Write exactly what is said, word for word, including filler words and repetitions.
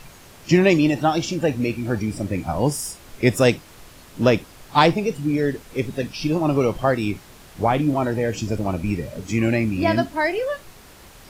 Do you know what I mean? It's not like she's, like, making her do something else. It's like, like, I think it's weird if it's like, she doesn't want to go to a party. Why do you want her there if she doesn't want to be there? Do you know what I mean? Yeah, the party looked